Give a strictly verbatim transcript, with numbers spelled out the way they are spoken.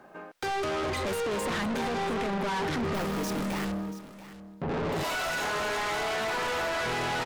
에스비에스 한국어 프로그램과 함께하고 계십니다.